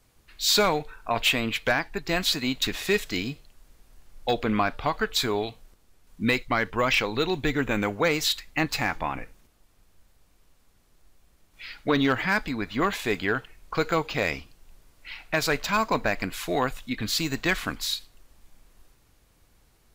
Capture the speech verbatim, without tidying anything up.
So I'll change back the density to fifty, open my pucker tool, make my brush a little bigger than the waist, and tap on it. When you're happy with your figure, click OK. As I toggle back and forth, you can see the difference.